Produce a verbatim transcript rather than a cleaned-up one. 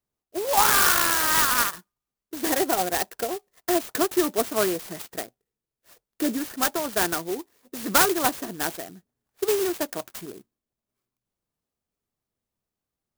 Uá! Zareval Radko a skočil po svojej sestre. Keď ju schmatol za nohu, zvalila sa na zem. Chvíľu sa klopčili.